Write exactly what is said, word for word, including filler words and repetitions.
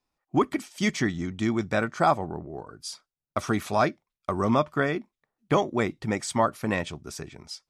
What could future you do with better travel rewards? A free flight? A room upgrade? Don't wait to make smart financial decisions.